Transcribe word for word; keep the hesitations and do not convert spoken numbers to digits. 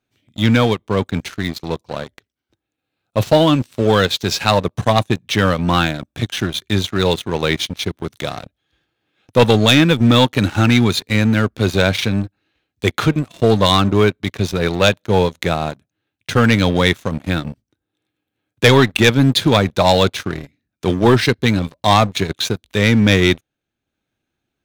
You know what broken trees look like. A fallen forest is how the prophet Jeremiah pictures Israel's relationship with God. Though the land of milk and honey was in their possession, they couldn't hold on to it because they let go of God, turning away from him. They were given to idolatry, the worshiping of objects that they made